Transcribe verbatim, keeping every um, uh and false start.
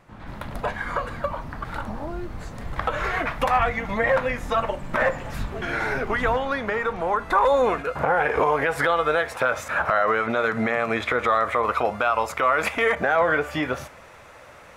Ah, you manly son of a bitch! We only made him more toned! Alright, well I guess it's on to the next test. Alright, we have another manly Stretch Armstrong with a couple battle scars here. Now we're gonna see the